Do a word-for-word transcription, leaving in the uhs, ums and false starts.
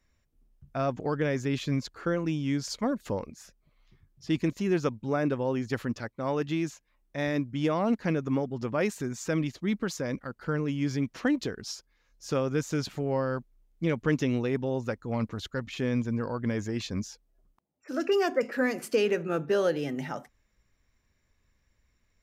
of organizations currently use smartphones. So you can see there's a blend of all these different technologies. And beyond kind of the mobile devices, seventy-three percent are currently using printers. So this is for, you know, printing labels that go on prescriptions in their organizations. So looking at the current state of mobility in the health